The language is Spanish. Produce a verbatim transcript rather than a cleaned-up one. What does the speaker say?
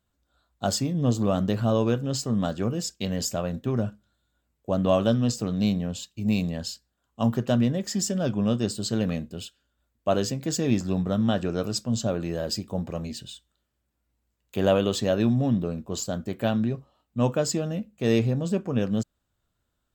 Así nos lo han dejado ver nuestros mayores en esta aventura, cuando hablan nuestros niños y niñas. Aunque también existen algunos de estos elementos, parecen que se vislumbran mayores responsabilidades y compromisos. Que la velocidad de un mundo en constante cambio no ocasione que dejemos de ponernos